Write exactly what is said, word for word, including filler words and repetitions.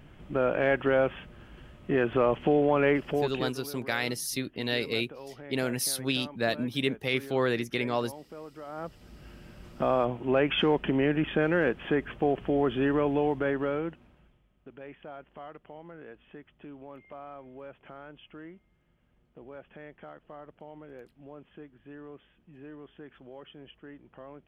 The address is uh, four one eight four. Through the lens of some guy in a suit in a, a you know, in a suite that he didn't pay for, that he's getting all this. Uh, Lakeshore Community Center at six four four zero Lower Bay Road. The Bayside Fire Department at six two one five West Hines Street. The West Hancock Fire Department at one six zero zero six Washington Street in Pearlington.